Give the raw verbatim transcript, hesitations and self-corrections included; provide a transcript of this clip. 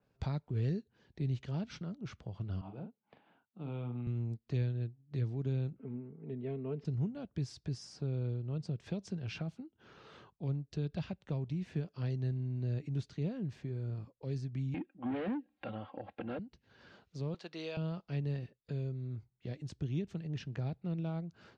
Parkwell, den ich gerade schon angesprochen habe, ähm, der, der wurde in den Jahren neunzehnhundert bis, bis äh, neunzehnhundertvierzehn erschaffen. Und äh, da hat Gaudí für einen äh, Industriellen, für Eusebi Güell, danach auch benannt, sollte der eine, ähm, ja, inspiriert von englischen Gartenanlagen,